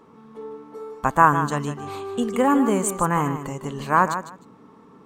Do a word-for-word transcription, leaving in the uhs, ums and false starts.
Patanjali, il grande esponente del Raja